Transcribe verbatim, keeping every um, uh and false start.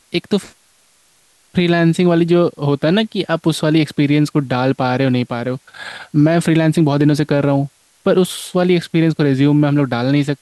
एक तो फ्रीलांसिंग वाली जो होता है ना कि आप उस वाली एक्सपीरियंस को डाल पा रहे हो नहीं पा रहे हो। मैं फ्रीलांसिंग बहुत दिनों से कर रहा हूँ, पर उस वाली एक्सपीरियंस को रिज्यूम में हम लोग डाल नहीं सकते।